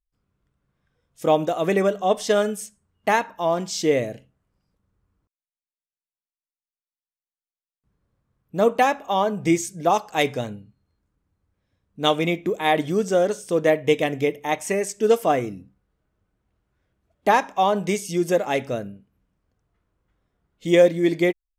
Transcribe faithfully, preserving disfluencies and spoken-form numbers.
From the available options, tap on Share. Now tap on this lock icon. Now we need to add users so that they can get access to the file. Tap on this user icon. Here you will get